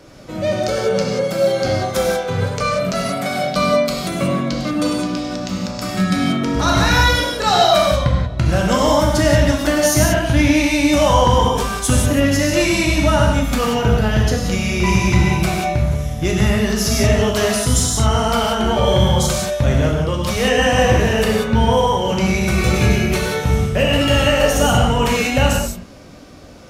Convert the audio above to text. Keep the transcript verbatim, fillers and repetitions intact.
Y en el cielo de sus manos bailando quiere morir. El desamor y las